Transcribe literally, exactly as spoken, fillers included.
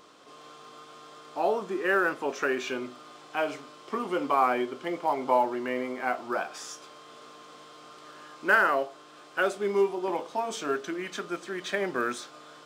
all of the air infiltration as proven by the ping pong ball remaining at rest. Now, as we move a little closer to each of the three chambers,